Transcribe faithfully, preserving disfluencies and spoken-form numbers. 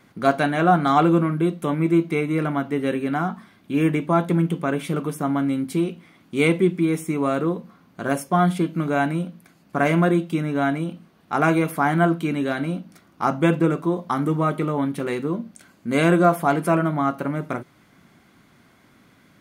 గత నెల నాలుగు నుండి తొమ్మిది తేదీల మధ్య జరిగిన ఈ డిపార్ట్మెంట్ పరీక్షలకు సంబంధించి ఏపీపీఎస్సీ వారు రెస్పాన్స్ షీట్ను కానీ ప్రైమరీ కీని కానీ అలాగే ఫైనల్ కీని కానీ అభ్యర్థులకు అందుబాటులో ఉంచలేదు. నేరుగా ఫలితాలను మాత్రమే ప్ర